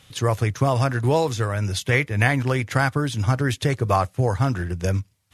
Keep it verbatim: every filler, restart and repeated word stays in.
It's roughly twelve hundred wolves are in the state, and annually trappers and hunters take about four hundred of them.